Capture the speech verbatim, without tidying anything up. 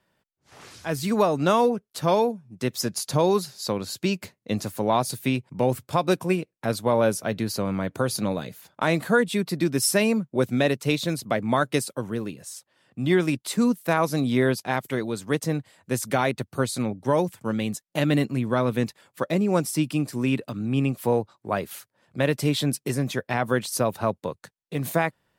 As you well know, Toe dips its toes, so to speak, into philosophy, both publicly as well as I do so in my personal life. I encourage you to do the same with Meditations by Marcus Aurelius. Nearly two thousand years after it was written, this guide to personal growth remains eminently relevant for anyone seeking to lead a meaningful life. Meditations isn't your average self-help book. In fact,